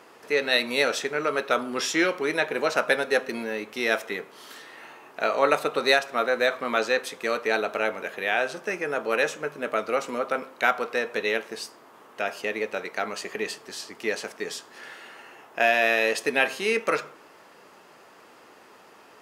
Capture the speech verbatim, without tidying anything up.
Ένα ενιαίο σύνολο με το μουσείο που είναι ακριβώς απέναντι από την οικία αυτή. Ε, όλο αυτό το διάστημα βέβαια έχουμε μαζέψει και ό,τι άλλα πράγματα χρειάζεται για να μπορέσουμε να την επαντρώσουμε όταν κάποτε περιέλθει στα χέρια τα δικά μας η χρήση της οικίας αυτής. Ε, στην αρχή προς...